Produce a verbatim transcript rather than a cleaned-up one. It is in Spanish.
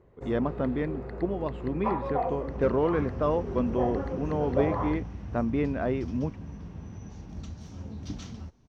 Y además también cómo va a asumir, ¿cierto?, este rol el Estado cuando uno ve que también hay mucho